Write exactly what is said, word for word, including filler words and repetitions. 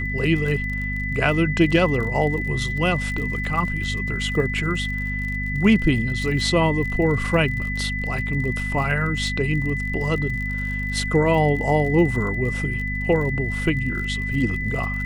Levi gathered together all that was left of the copies of their scriptures, weeping as they saw the poor fragments, blackened with fire, stained with blood, and scrawled all over with the horrible figures of heathen gods.